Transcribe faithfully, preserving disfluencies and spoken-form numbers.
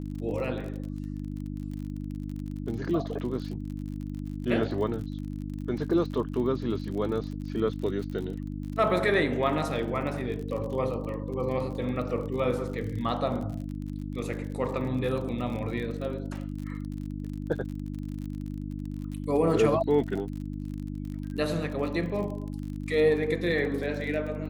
Órale. Pensé que las tortugas sí. Y ¿Eh? las iguanas. Pensé que las tortugas y las iguanas sí las podías tener. No, pero es que de iguanas a iguanas y de tortugas a tortugas no vas a tener una tortuga de esas que matan, o sea, que cortan un dedo con una mordida, ¿sabes? Pero bueno, chaval, supongo que no. Ya se nos acabó el tiempo. ¿Qué, ¿De qué te gustaría seguir hablando?